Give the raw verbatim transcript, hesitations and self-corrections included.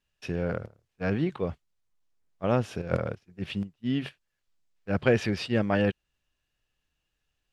C'est euh, c'est la vie, quoi. Voilà, c'est euh, c'est définitif. Et après, c'est aussi un mariage.